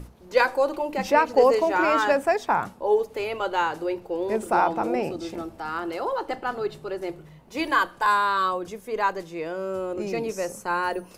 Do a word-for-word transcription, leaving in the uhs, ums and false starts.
De acordo com o que a cliente desejar. De acordo com o cliente desejar. Ou o tema da, do encontro, Exatamente. do almoço, do jantar, né? Ou até para a noite, por exemplo, de Natal, de virada de ano, Isso. de aniversário.